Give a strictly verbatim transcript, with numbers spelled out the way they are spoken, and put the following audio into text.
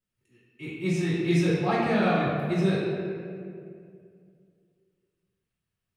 I is it is it like, um is it